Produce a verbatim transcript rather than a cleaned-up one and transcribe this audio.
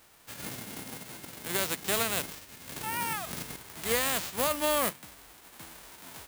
You guys are killing it. Yes, one more.